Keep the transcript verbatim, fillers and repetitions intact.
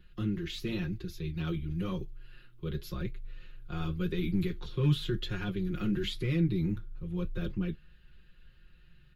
understand, to say now you know what it's like, uh, but that you can get closer to having an understanding of what that might